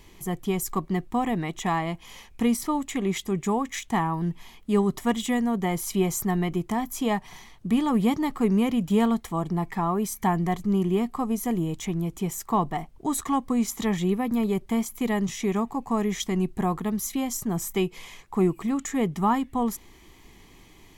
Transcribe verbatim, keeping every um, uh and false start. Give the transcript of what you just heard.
Za tjeskobne poremećaje pri sveučilištu Georgetown je utvrđeno da je svjesna meditacija bila u jednakoj mjeri djelotvorna kao i standardni lijekovi za liječenje tjeskobe. U sklopu istraživanja je testiran široko korišteni program svjesnosti koji uključuje dva i pol